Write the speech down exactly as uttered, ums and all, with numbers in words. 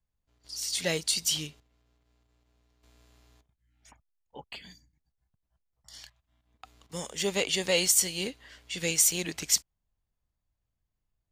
Si tu l'as étudié. Ok. Bon, je vais, je vais essayer. Je vais essayer de t'expliquer.